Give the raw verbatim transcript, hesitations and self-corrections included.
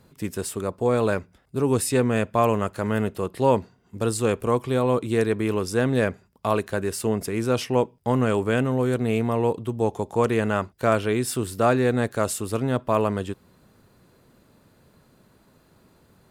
Ptice su ga pojele, drugo sjeme je palo na kamenito tlo, brzo je proklijalo jer je bilo zemlje, ali kad je sunce izašlo, ono je uvenulo jer nije imalo duboko korijena. Kaže Isus dalje, neka su zrnja pala među